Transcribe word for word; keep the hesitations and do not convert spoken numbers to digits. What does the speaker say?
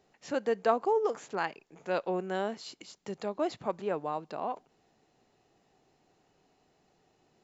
So the doggo looks like the owner sh~ the doggo is probably a wild dog